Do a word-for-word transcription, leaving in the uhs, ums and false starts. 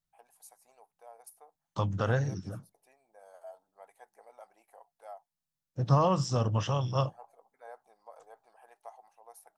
محل فساتين وبتاع يا اسطى. طب ده بيعمل يا رايق ابني ده. فساتين آه، ملكات جمال امريكا وبتاع. بتهزر، ما شاء الله. وحياة ربنا يا ابني الم- يا ابني المحل بتاعهم ما شاء الله لسه